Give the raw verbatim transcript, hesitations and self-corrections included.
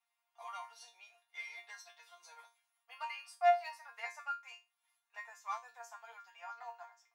how does it mean? It is the difference. మిమ్మల్ని inspire చేసిన దేశభక్తి లేక స్వాతంత్ర సమరయోధుడు ఎవరన్నా ఉన్నారు అసలు?